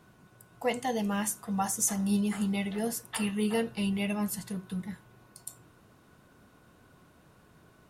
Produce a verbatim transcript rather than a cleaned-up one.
Cuenta además con vasos sanguíneos y nervios que irrigan e inervan su estructura.